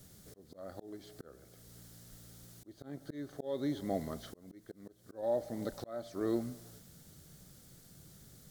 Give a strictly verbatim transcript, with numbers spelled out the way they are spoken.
of thy Holy Spirit. We thank thee for these moments when we can withdraw from the classroom